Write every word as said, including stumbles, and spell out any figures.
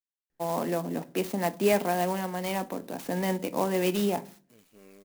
los, los pies en la tierra de alguna manera por tu ascendente, o deberías. Uh-huh.